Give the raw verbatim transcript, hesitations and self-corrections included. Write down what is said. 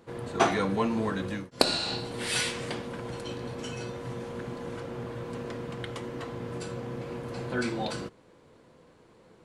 So we got one more to do. thirty-one.